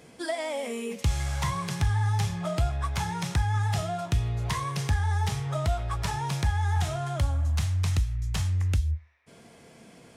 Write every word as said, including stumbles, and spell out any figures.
Blade.